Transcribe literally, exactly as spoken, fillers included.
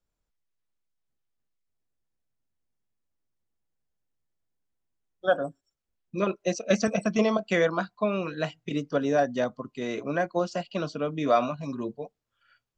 Claro. No, eso, eso, esto tiene más que ver más con la espiritualidad ya, porque una cosa es que nosotros vivamos en grupo,